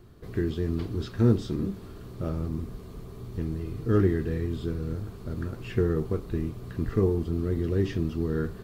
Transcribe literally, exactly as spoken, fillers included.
in Wisconsin um, in the earlier days. Uh, I'm not sure what the controls and regulations were